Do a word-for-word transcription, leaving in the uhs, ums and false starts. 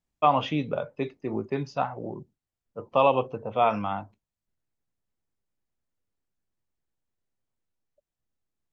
بقى نشيط بقى، بتكتب وتمسح والطلبة بتتفاعل معاك.